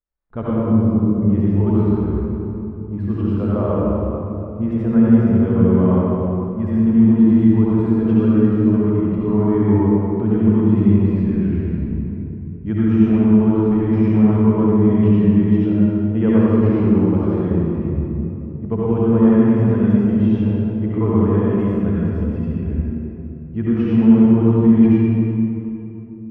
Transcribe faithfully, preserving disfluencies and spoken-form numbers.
Как он есть плоть, Иисус же сказал: истинно, истинно говорю вам, если не будете есть плоть Сына Человеческого и пить крови Его, то не будете иметь в себе жизни. Едущий мою плоть, пьющий мою кровь, имеющий вечно, и я воскрешу его в последний день. Ибо плоть моя истинно есть вечна, и кровь моя истинно есть спаситель. Едущий мою плоть, пьющий